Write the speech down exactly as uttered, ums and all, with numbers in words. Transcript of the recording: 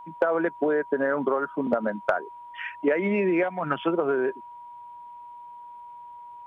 habitable puede tener un rol fundamental. Y ahí, digamos, nosotros... De,